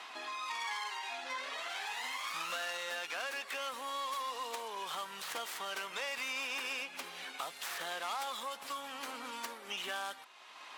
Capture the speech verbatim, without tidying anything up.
मैं अगर कहूँ हम सफर मेरी अप्सरा हो तुम या